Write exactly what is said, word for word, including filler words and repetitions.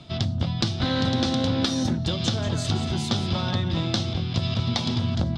Don't try to slip this one by me.